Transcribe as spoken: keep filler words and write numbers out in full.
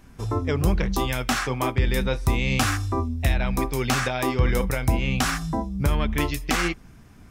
Eu nunca tinha visto uma beleza assim. Era muito linda e olhou pra mim. Não acreditei.